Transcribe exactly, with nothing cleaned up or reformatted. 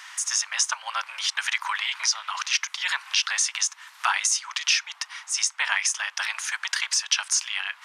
Dass der Semestermonat nicht nur für die Kollegen, sondern auch die Studierenden stressig ist, weiß Judith Schmidt. Sie ist Bereichsleiterin für Betriebswirtschaftslehre.